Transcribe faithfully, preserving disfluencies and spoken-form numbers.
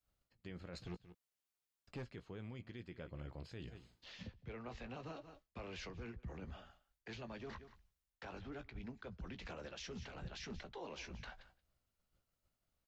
de infraestructura que fue muy crítica con el Concello. Pero no hace nada para resolver el problema. Es la mayor caradura que vi nunca en política, la de la Xunta, la de la Xunta, toda la Xunta.